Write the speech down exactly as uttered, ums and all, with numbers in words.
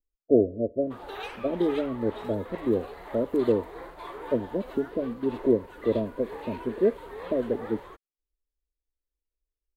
Cổ Ngọc Văn đã đưa ra một bài phát biểu có tiêu đề cảnh giác chiến tranh điên cuồng của Đảng Cộng sản Trung Quốc sau bệnh dịch.